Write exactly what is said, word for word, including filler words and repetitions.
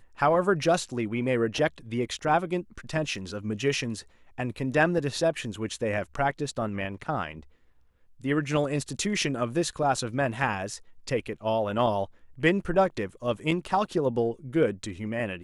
However justly we may reject the extravagant pretensions of magicians and condemn the deceptions which they have practiced on mankind, the original institution of this class of men has, take it all in all, been productive of incalculable good to humanity.